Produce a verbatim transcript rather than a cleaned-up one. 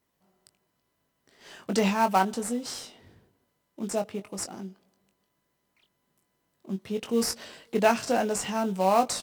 Und der Herr wandte sich und sah Petrus an. Und Petrus gedachte an des Herrn Wort